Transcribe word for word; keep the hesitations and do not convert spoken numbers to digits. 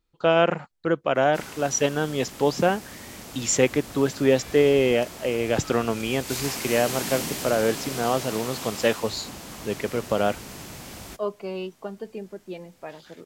tocar preparar la cena a mi esposa y sé que tú estudiaste eh, gastronomía, entonces quería marcarte para ver si me dabas algunos consejos de qué preparar. Ok, ¿cuánto tiempo tienes para hacerlo?